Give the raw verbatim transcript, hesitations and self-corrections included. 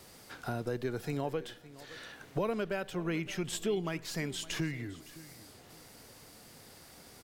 Uh, they did a thing of it. What I'm about to read should still make sense to you.